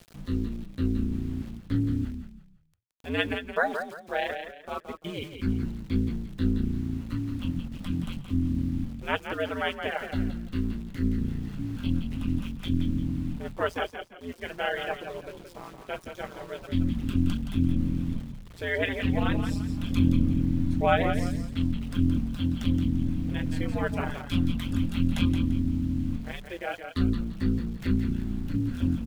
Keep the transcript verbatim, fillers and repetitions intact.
And then the first fret of the E. And that's the rhythm right there. And of course, that's, he's going to vary it up a little bit in the song. That's a general rhythm. So you're hitting it once, twice, and then two more times. Right? So you got